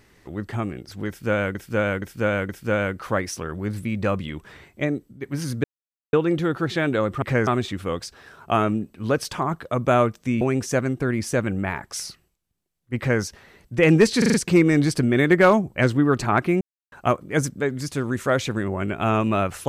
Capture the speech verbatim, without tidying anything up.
with Cummins, with the, the, the, the Chrysler, with V W. And this is building to a crescendo, I promise you folks. Um, let's talk about the Boeing seven thirty-seven MAX. Because, and this just came in just a minute ago as we were talking. Uh, as just to refresh everyone, um, uh,